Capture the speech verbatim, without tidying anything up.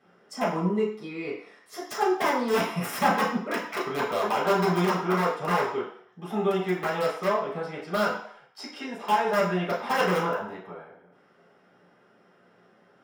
차 못 느낄 수천 단위의 액상을 그러니까 말도 안 되는 분이 그러면 전화 올 걸 무슨 돈이 이렇게 많이 왔어? 이렇게 하시겠지만 치킨 사회에서 안 되니까 팔아 그러면 안 될 거예요.